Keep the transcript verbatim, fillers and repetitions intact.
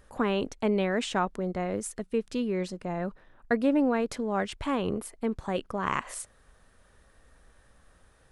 quaint, and narrow shop windows of fifty years ago are giving way to large panes and plate glass.